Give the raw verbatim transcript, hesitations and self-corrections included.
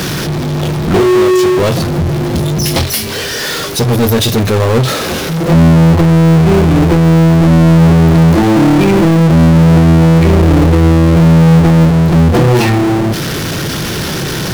lub na przykład, zapewne znacie ten kawałek.